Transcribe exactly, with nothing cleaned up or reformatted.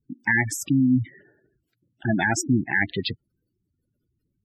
asking, I'm asking an actor to